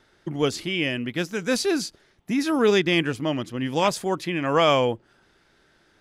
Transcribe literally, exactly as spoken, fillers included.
was he in? Because this is these are really dangerous moments when you've lost fourteen in a row.